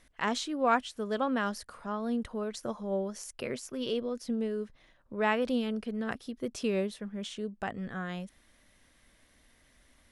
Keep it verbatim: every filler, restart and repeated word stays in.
As she watched the little mouse crawling towards the hole, scarcely able to move, Raggedy Ann could not keep the tears from her shoe button eyes.